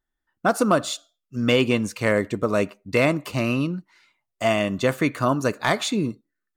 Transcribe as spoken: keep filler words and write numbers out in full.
not so much Megan's character, but like Dan Cain and Jeffrey Combs. Like I actually